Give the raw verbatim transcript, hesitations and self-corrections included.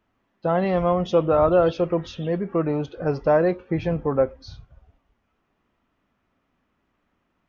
Tiny amounts of the other isotopes may be produced as direct fission products.